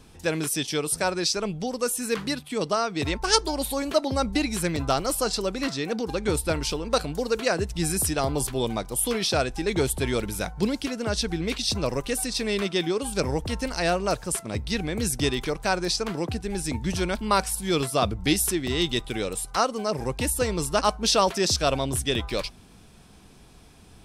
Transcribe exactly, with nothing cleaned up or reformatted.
seçiyoruz kardeşlerim. Burada size bir tüyo daha vereyim. Daha doğrusu oyunda bulunan bir gizemin daha nasıl açılabileceğini burada göstermiş olayım. Bakın burada bir adet gizli silahımız bulunmakta. Soru işaretiyle gösteriyor bize. Bunun kilidini açabilmek için de roket seçeneğine geliyoruz ve roketin ayarlar kısmına girmemiz gerekiyor kardeşlerim. Roketimizin gücünü maxlıyoruz abi. beş seviyeye getiriyoruz. Ardından roket sayımızda altmış altıya çıkarmamız gerekiyor.